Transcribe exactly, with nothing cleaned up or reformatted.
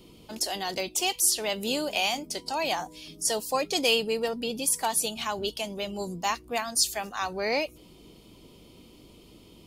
To another tips, review, and tutorial. So for today, we will be discussing how we can remove backgrounds from our